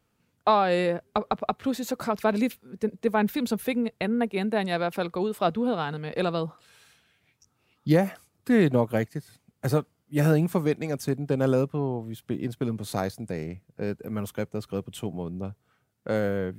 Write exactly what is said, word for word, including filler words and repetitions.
Og, øh, og, og, og pludselig så kom, var det lige, det, det var en film, som fik en anden agenda, end jeg i hvert fald går ud fra, at du havde regnet med, eller hvad? Ja, det er nok rigtigt. Altså, jeg havde ingen forventninger til den. Den er lavet på, vi indspillede den på seksten dage. Et manuskript, der er skrevet på to måneder. Uh,